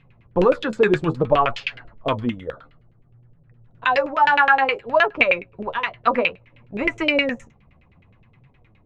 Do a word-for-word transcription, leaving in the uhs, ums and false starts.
But let's just say this was the botch of the year. I, well, okay, I, okay, this is,